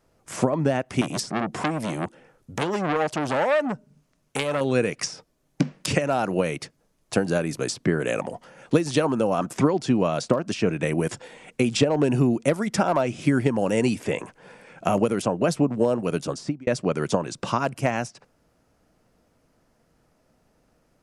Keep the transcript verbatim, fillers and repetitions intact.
from that piece, a little preview, Billy Walters on analytics. Cannot wait. Turns out he's my spirit animal. Ladies and gentlemen, though, I'm thrilled to uh, start the show today with a gentleman who, every time I hear him on anything, uh, whether it's on Westwood One, whether it's on C B S, whether it's on his podcast,